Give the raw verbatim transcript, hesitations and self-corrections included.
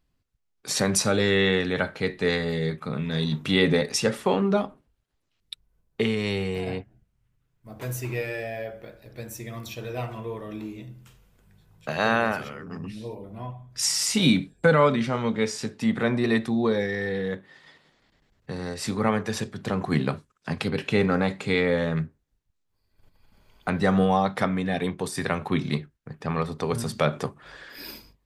Senza le, le racchette con il piede si affonda Eh, e ma pensi che, pe- pensi che non ce le danno loro lì? Cioè, credo che se ce le ehm, danno loro, no? sì, però diciamo che se ti prendi le tue eh, sicuramente sei più tranquillo, anche perché non è che andiamo a camminare in posti tranquilli, mettiamolo sotto questo Mm. aspetto.